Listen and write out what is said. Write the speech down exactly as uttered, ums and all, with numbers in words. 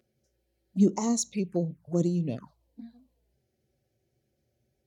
you ask people, what do you know?